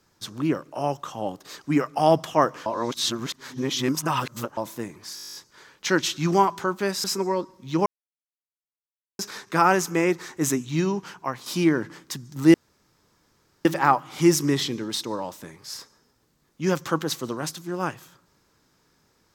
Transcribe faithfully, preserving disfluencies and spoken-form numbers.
We are all called. We are all part of our initiatives, not all things. Church, you want purpose in the world? Your God has made is that you are here to live, live out his mission to restore all things. You have purpose for the rest of your life.